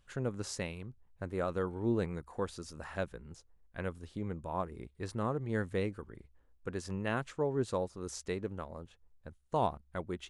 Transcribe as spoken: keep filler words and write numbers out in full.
doctrine of the same and the other ruling the courses of the heavens and of the human body is not a mere vagary, but is a natural result of the state of knowledge and thought at which